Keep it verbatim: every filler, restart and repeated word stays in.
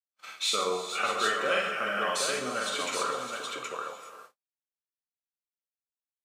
So have a great day, and I'll see you in the next tutorial.